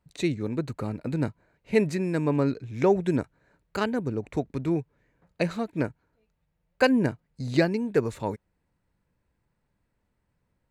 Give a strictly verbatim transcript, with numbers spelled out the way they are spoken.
ꯄꯣꯠ-ꯆꯩ ꯌꯣꯟꯕ ꯗꯨꯀꯥꯟ ꯑꯗꯨꯅ ꯍꯦꯟꯖꯤꯟꯅ ꯃꯃꯜ ꯂꯧꯗꯨꯅ ꯀꯥꯟꯅꯕ ꯂꯧꯊꯣꯛꯄꯗꯨ ꯑꯩꯍꯥꯛꯅ ꯀꯟꯅ ꯌꯥꯅꯤꯡꯗꯕ ꯐꯥꯎꯋꯤ ꯫